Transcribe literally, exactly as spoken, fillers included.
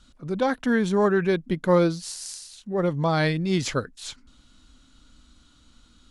The doctor has ordered it because one of my knees hurts.